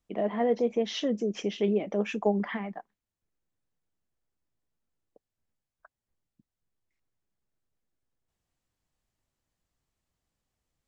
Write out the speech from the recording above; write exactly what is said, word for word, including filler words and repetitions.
的他的这些事迹其实也都是公开的。